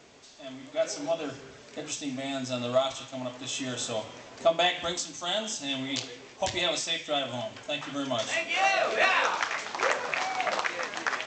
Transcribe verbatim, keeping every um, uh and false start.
And we've got some other interesting bands on the roster coming up this year, so come back, bring some friends, and we hope you have a safe drive home. Thank you very much. Thank you. Yeah.